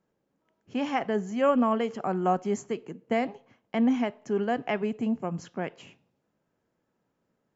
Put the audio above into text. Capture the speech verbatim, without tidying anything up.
He had a zero knowledge on logistics then and had to learn everything from scratch.